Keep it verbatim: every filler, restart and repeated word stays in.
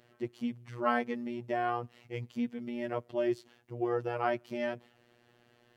to keep dragging me down and keeping me in a place to where that I can't